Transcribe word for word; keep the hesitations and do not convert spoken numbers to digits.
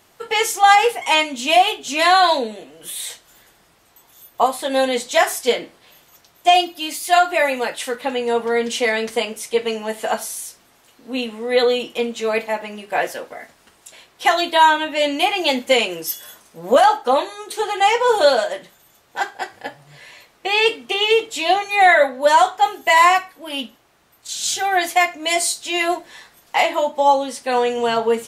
Campus Life and Jay Jones, also known as Justin. Thank you so very much for coming over and sharing Thanksgiving with us. We really enjoyed having you guys over. Kelly Donovan Knitting and Things, welcome to the neighborhood. Big D Junior, welcome back. We sure as heck missed you. I hope all is going well with